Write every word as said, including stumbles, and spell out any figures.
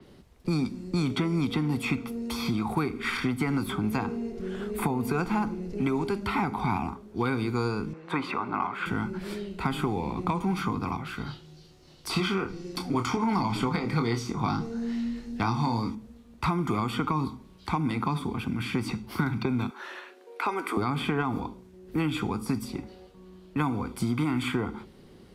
一一帧一帧的去体会时间的存在，否则它流得太快了。我有一个最喜欢的老师，他是我高中时候的老师，其实我初中的老师我也特别喜欢，然后他们主要是告诉他们没告诉我什么事情，真的，他们主要是让我认识我自己，让我即便是